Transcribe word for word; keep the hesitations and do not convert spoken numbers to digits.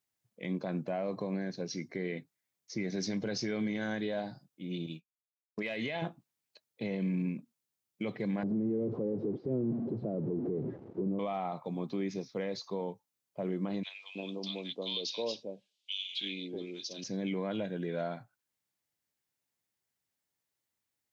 encantado con eso. Así que sí, ese siempre ha sido mi área y fui allá. Eh, lo que más me llevó fue decepción, tú sabes, porque uno va, como tú dices, fresco, tal vez imaginando un montón de cosas. Sí, y cuando estás en el lugar, la realidad